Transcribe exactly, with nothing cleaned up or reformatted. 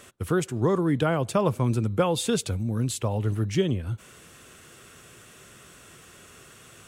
The first rotary dial telephones in the Bell system were installed in Virginia.